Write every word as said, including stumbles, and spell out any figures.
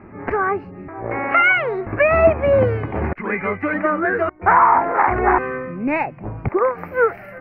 Gosh. Hey, baby! Twinkle, twinkle, little... Ned.